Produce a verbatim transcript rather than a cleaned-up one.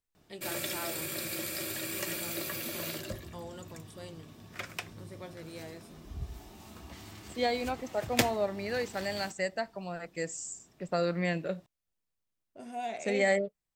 El cansado. O uno con sueño. No sé cuál sería eso. Sí, hay uno que está como dormido y salen las setas como de que, es, que está durmiendo. Ajá, sería el,